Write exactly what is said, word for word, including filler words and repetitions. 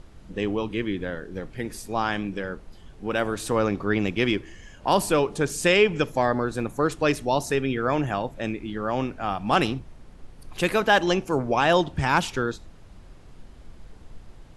they will give you their, their pink slime, their whatever Soylent Green they give you. Also, to save the farmers in the first place while saving your own health and your own uh, money, check out that link for Wild Pastures.